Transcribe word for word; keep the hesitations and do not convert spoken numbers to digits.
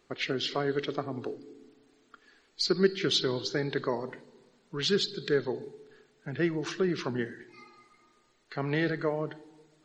but shows favour to the humble. Submit yourselves then to God. Resist the devil, and he will flee from you. Come near to God,